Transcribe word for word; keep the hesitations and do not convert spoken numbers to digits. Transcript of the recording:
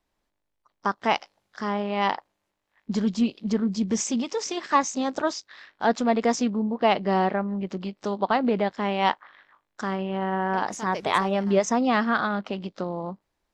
pakai kayak jeruji jeruji besi gitu sih khasnya. Terus uh, cuma dikasih bumbu kayak garam gitu-gitu. Pokoknya beda kayak kayak Kayak sate sate biasanya. ayam biasanya, ha kayak gitu.